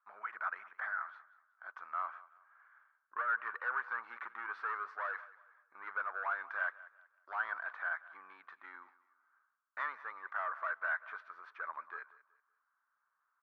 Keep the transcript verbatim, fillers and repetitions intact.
I'm gonna weigh about eighty pounds. That's enough. Runner did everything he could do to save his life. In the event of a lion attack, lion attack, you need to do anything in your power to fight back, just as this gentleman did.